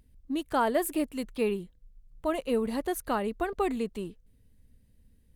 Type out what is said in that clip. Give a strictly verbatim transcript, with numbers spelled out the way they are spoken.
मी कालच घेतलीत केळी, पण एवढ्यातच काळी पण पडली ती.